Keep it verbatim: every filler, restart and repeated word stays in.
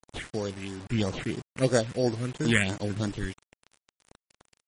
for the D L C. Okay, Old Hunters? Yeah, Old Hunters.